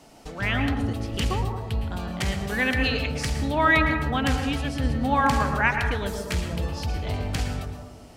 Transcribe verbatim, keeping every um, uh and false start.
around the table, uh, and we're going to be exploring one of Jesus's more miraculous meals today.